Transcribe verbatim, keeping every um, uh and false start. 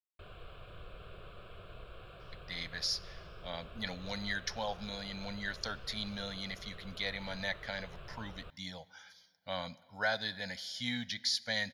Davis. Uh, you know, one year twelve million, one year thirteen million, if you can get him on that kind of a prove it deal, um, rather than a huge expense